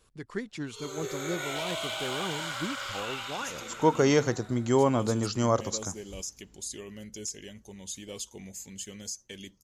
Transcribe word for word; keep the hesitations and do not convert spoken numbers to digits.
The creatures that want to live a life of their own we call wild. Сколько ехать от Мегиона до Нижневартовска? De las que posteriormente serían conocidas como funciones elípticas.